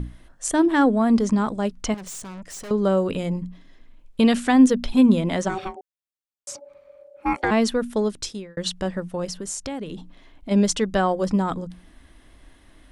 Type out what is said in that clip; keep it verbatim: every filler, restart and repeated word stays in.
Somehow one does not like to have sunk so low in, in a friend's opinion as I had. Her eyes were full of tears, but her voice was steady, and Mister Bell was not looking.